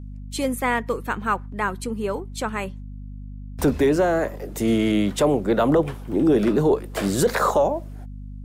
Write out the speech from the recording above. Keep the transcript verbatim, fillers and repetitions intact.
Chuyên gia tội phạm học Đào Trung Hiếu cho hay. Thực tế ra thì trong một cái đám đông những người lý lễ hội thì rất khó